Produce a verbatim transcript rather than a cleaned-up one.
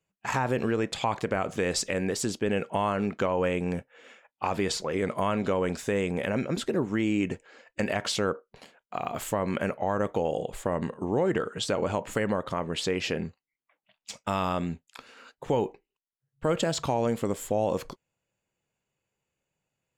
haven't really talked about this, and this has been an ongoing, obviously, an ongoing thing. And I'm, I'm just going to read an excerpt uh, from an article from Reuters that will help frame our conversation. Um, quote, protests calling for the fall of